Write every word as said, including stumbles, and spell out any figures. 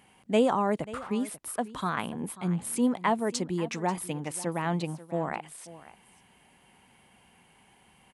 They are the priests of pines and seem ever to be addressing the surrounding forest.